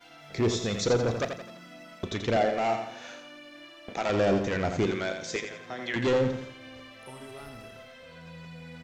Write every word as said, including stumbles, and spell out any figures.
kryssningsrobotar mot Ukraina, parallellt till den här filmen serien Hunger Games.